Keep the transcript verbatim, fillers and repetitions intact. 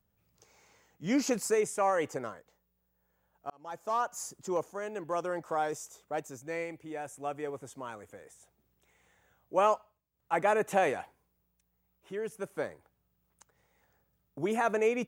You should say sorry tonight. Uh, my thoughts to a friend and brother in Christ, writes his name, P S, love you, with a smiley face. Well, I got to tell you, here's the thing. We have an eighty